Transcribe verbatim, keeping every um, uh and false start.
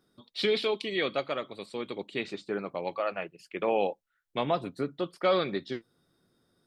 中小企業だからこそそういうとこ軽視してるのかわからないですけど、まあ、まずずっと使うんで、